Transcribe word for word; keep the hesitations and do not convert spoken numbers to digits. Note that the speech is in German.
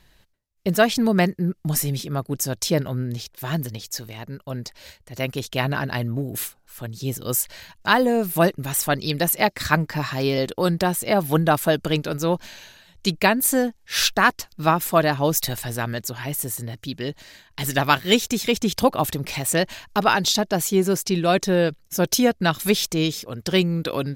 In solchen Momenten muss ich mich immer gut sortieren, um nicht wahnsinnig zu werden. Und da denke ich gerne an einen Move von Jesus. Alle wollten was von ihm, dass er Kranke heilt und dass er Wunder vollbringt und so. Die ganze Stadt war vor der Haustür versammelt, so heißt es in der Bibel. Also da war richtig, richtig Druck auf dem Kessel. Aber anstatt dass Jesus die Leute sortiert nach wichtig und dringend und